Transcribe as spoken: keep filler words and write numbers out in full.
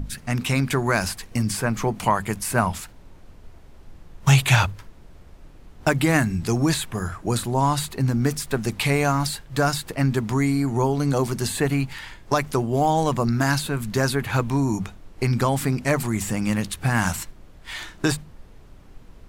and came to rest in Central Park itself. Wake up. Again, the whisper was lost in the midst of the chaos, dust and debris rolling over the city like the wall of a massive desert haboob, engulfing everything in its path. The